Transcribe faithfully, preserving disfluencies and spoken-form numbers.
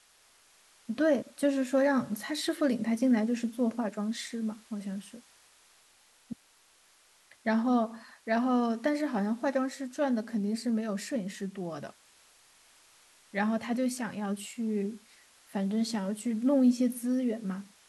对，就是说让他师傅领他进来，就是做化妆师嘛，好像是。然后，然后，但是好像化妆师赚的肯定是没有摄影师多的。然后他就想要去，反正想要去弄一些资源嘛。